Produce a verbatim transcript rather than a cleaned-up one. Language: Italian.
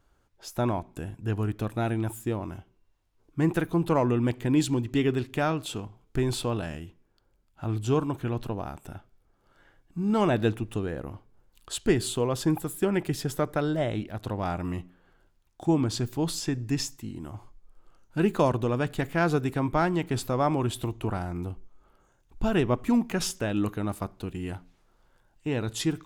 Stanotte devo ritornare in azione. Mentre controllo il meccanismo di piega del calcio, penso a lei, al giorno che l'ho trovata. Non è del tutto vero. Spesso ho la sensazione che sia stata lei a trovarmi, come se fosse destino. Ricordo la vecchia casa di campagna che stavamo ristrutturando. Pareva più un castello che una fattoria. Era circondata